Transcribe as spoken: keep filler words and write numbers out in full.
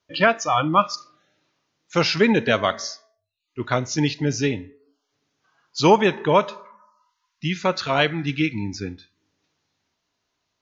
Kerze anmachst, verschwindet der Wachs. Du kannst sie nicht mehr sehen. So wird Gott die vertreiben, die gegen ihn sind.